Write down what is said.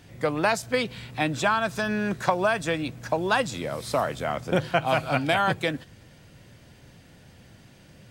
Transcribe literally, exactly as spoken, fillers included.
Gillespie and Jonathan Collegio, Collegio sorry, Jonathan, of American